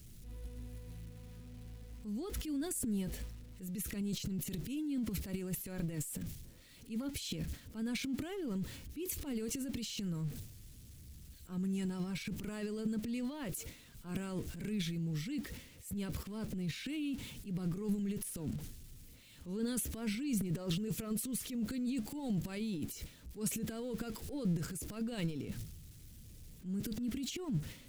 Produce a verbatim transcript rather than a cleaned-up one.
«Водки у нас нет», – с бесконечным терпением повторила стюардесса. «И вообще, по нашим правилам, пить в полете запрещено». «А мне на ваши правила наплевать», – орал рыжий мужик с необхватной шеей и багровым лицом. «Вы нас по жизни должны французским коньяком поить, после того, как отдых испоганили». «Мы тут ни при чем»,